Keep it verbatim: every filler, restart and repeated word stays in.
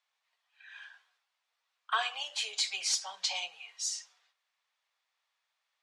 I need you to be spontaneous.